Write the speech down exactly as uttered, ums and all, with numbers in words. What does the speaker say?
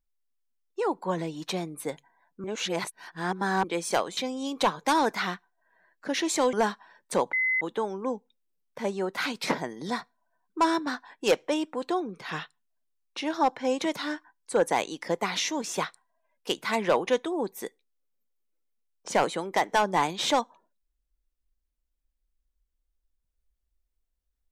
又过了一阵子，就是阿妈的小声音找到他，可是小了走不动路，他又太沉了，妈妈也背不动他，只好陪着他坐在一棵大树下，给他揉着肚子。小熊感到难受，